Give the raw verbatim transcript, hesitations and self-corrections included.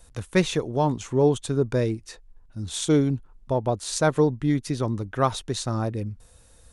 The fish at once rose to the bait, and soon Bob had several beauties on the grass beside him.